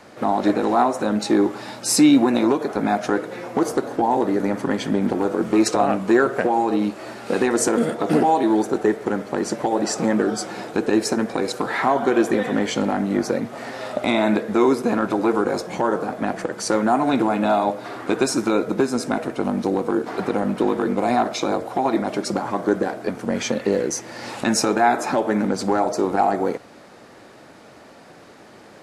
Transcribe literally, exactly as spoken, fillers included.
technology that allows them to see, when they look at the metric, what's the quality of the information being delivered based on their quality. They have a set of quality rules that they've put in place, the quality standards that they've set in place for how good is the information that I'm using. And those then are delivered as part of that metric. So not only do I know that this is the, the business metric that I'm, deliver, that I'm delivering, but I actually have quality metrics about how good that information is. And so that's helping them as well to evaluate